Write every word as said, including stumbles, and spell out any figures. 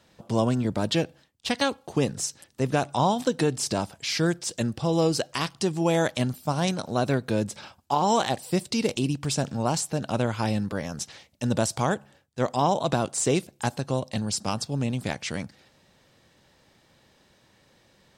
Blowing your budget? Check out Quince. They've got all the good stuff, shirts and polos, activewear, and fine leather goods, all at fifty to eighty percent less than other high-end brands. And the best part? They're all about safe, ethical, and responsible manufacturing.